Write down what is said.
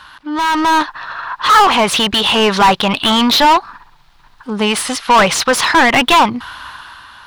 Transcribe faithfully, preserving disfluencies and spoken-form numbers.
Mama, how has he behaved like an angel? Lisa's voice was heard again.